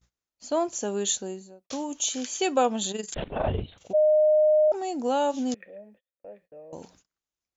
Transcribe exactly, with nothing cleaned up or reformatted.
Солнце вышло из-за тучи, все бомжи собрались в кучу. Самый главный бомж сказал: